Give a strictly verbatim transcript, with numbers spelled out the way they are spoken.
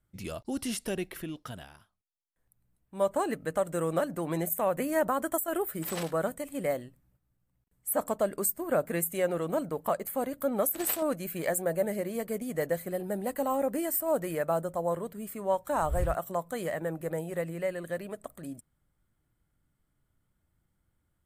وتشترك في القناة. مطالب بطرد رونالدو من السعودية بعد تصرفه في مباراة الهلال. سقط الأسطورة كريستيانو رونالدو قائد فريق النصر السعودي في أزمة جماهيرية جديدة داخل المملكة العربية السعودية بعد تورطه في واقعة غير أخلاقية أمام جماهير الهلال الغريم التقليدي.